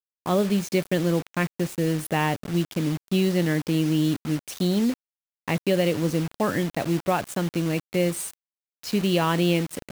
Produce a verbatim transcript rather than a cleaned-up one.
all of these different little practices that we can infuse in our daily routine. I feel that it was important that we brought something like this to the audience